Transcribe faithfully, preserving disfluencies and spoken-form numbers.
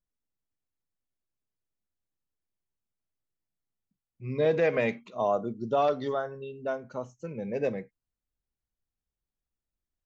Ne demek abi? Gıda güvenliğinden kastın ne? Ne demek?